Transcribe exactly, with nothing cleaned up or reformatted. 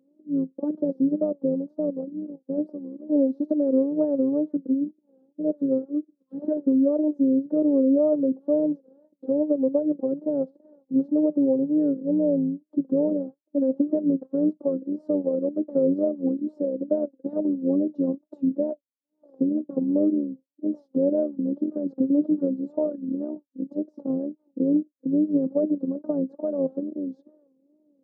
You podcast is about family stuff. Like you, there's some it's just a matter of where the rest of the if you're reach to the audiences, go to where they are, make friends, tell them about your podcast, listen to what they want to hear, and then keep going. And I think that make friends part is so vital because of what you said about how we want to jump to that thing of promoting instead of making friends, because making friends is hard, you know, it takes time. And the example I give to my clients quite often is